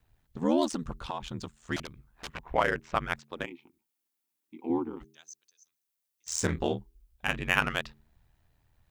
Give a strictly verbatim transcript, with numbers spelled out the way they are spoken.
The rules and precautions of freedom have required some explanation. The order of despotism is simple and inanimate.